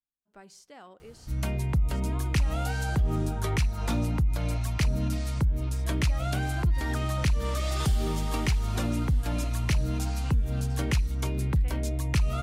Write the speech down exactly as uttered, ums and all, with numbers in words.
bij stel is... Stel